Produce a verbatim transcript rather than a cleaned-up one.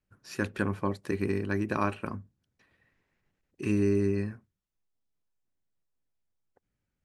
sia il pianoforte che la chitarra. E